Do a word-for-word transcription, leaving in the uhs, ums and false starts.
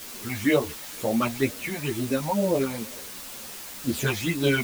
plusieurs formats de lecture, évidemment. Euh, il s'agit de